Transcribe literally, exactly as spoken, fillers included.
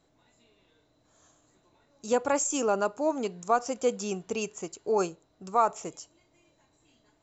я просила напомнить двадцать один тридцать ой двадцать